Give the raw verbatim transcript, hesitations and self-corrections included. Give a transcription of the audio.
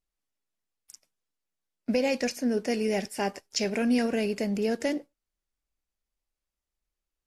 Bera aitortzen dute lidertzat, Chevroni aurre egiten dioten